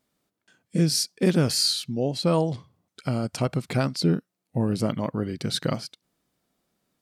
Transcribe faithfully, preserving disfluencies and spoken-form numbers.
Is it a small cell uh, type of cancer, or is that not really discussed?